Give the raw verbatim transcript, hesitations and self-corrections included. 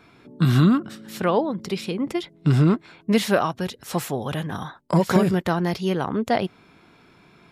Mhm. Frau und drei Kinder. Mhm. Wir fangen aber von vorne an, okay. bevor wir dann hier landen.